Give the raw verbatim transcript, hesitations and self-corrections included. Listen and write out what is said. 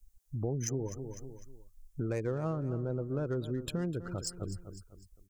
Bonjour. Later on, the men of letters returned to custom,